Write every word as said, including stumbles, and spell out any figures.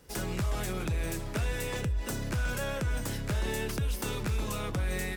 Со мною летай.